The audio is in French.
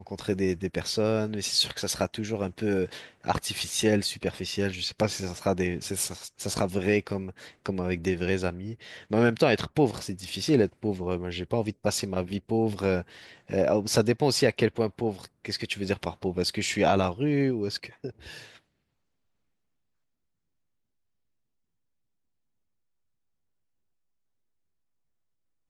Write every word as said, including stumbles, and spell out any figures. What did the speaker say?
rencontrer des, des personnes, mais c'est sûr que ça sera toujours un peu artificiel, superficiel. Je sais pas si ça sera des, si ça, ça sera vrai comme, comme avec des vrais amis. Mais en même temps, être pauvre, c'est difficile. Être pauvre, moi, j'ai pas envie de passer ma vie pauvre. Euh, euh, ça dépend aussi à quel point pauvre. Qu'est-ce que tu veux dire par pauvre? Est-ce que je suis à la rue ou est-ce que...